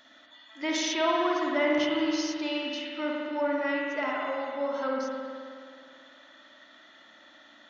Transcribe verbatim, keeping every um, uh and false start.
The show was eventually staged for four nights at Oval House.